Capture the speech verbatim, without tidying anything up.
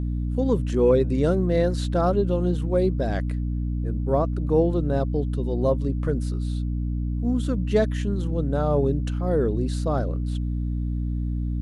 Full of joy, the young man started on his way back and brought the golden apple to the lovely princess, whose objections were now entirely silenced.